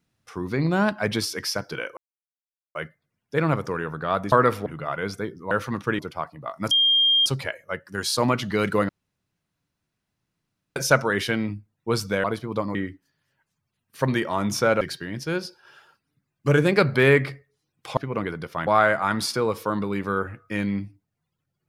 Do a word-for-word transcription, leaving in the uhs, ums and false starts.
proving that. I just accepted it. Like, they don't have authority over God. These part of who God is. They are from a pretty they're talking about. And that's, that's okay. Like, there's so much good going on. That separation was there. A lot of these people don't know from the onset of experiences. But I think a big part, people don't get to define why I'm still a firm believer in